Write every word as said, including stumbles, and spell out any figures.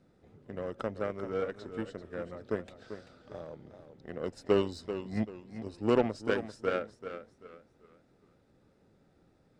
You know, it comes down to the execution again. I think, um, you know, it's those those, those little mistakes that